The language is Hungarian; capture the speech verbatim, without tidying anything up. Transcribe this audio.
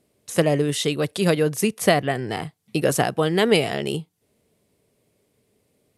felelősség, vagy kihagyott zicser lenne igazából nem élni.